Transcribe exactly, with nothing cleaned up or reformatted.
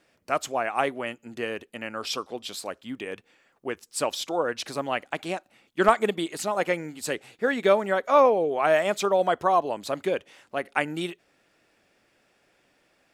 That's why I went and did an inner circle just like you did with self-storage, because I'm like, I can't, you're not going to be, it's not like I can say, here you go, and you're like, oh, I answered all my problems, I'm good. Like, I need